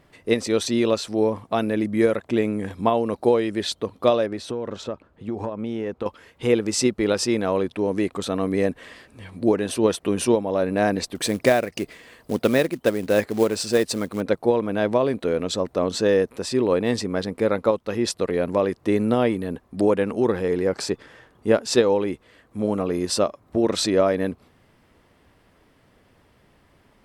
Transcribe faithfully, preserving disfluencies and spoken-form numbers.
Ensio Siilasvuo, Anneli Björkling, Mauno Koivisto, Kalevi Sorsa, Juha Mieto, Helvi Sipilä. Siinä oli tuo Viikkosanomien vuoden suosituin suomalainen äänestyksen kärki. Mutta merkittävintä ehkä vuodessa seitsemänkymmentäkolme näin valintojen osalta on se, että silloin ensimmäisen kerran kautta historian valittiin nainen vuoden urheilijaksi. Ja se oli Muuna-Liisa Pursiainen.